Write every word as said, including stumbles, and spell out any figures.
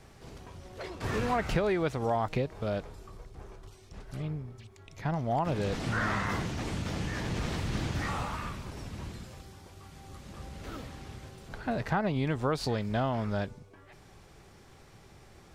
Didn't want to kill you with a rocket, but I mean, you kind of wanted it. Kind of, kind of universally known that